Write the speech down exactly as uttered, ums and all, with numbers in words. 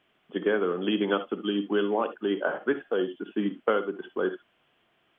together and leading us to believe we're likely at this stage to see further displacement.